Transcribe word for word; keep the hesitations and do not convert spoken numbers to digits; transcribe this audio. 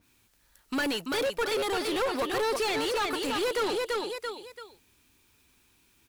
మనిద్దరి పుట్టిన రోజులు ఒక రోజే అని నాకు తెలియదు.